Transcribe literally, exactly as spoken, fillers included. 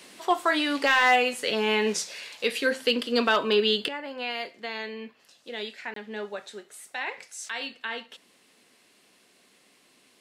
For you guys, and if you're thinking about maybe getting it, then you know you kind of know what to expect. I I